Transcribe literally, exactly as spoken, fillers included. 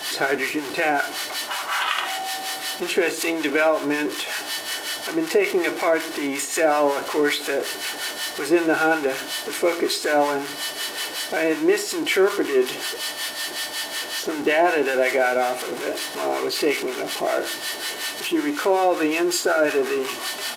This hydrogen tap. Interesting development. I've been taking apart the cell, of course, that was in the Honda, the Focus cell, and I had misinterpreted some data that I got off of it while I was taking it apart. If you recall, the inside of the